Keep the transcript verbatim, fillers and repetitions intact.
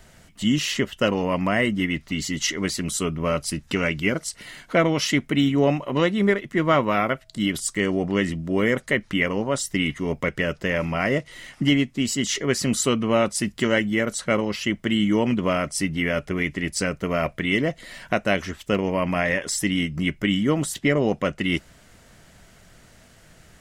Тища второго мая девять тысяч восемьсот двадцать килогерц, хороший прием. Владимир Пивоваров, Киевская область, Боярка, первого с третьего по пятое мая девять тысяч восемьсот двадцать килогерц, хороший прием. двадцать девятого и тридцатого апреля, а также второго мая средний прием, с первого по третье